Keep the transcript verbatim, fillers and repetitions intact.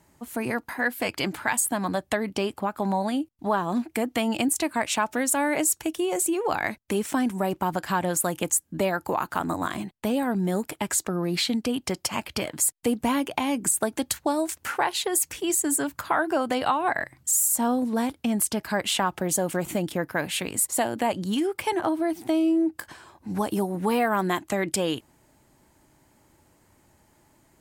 For your perfect impress them on the third date guacamole? Well, good thing Instacart shoppers are as picky as you are. They find ripe avocados like it's their guac on the line. They are milk expiration date detectives. They bag eggs like the twelve precious pieces of cargo they are. So let Instacart shoppers overthink your groceries so that you can overthink what you'll wear on that third date.